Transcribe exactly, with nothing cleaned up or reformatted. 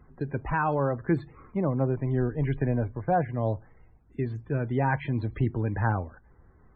the, the power of, because, you know, another thing you're interested in as a professional is uh, the actions of people in power.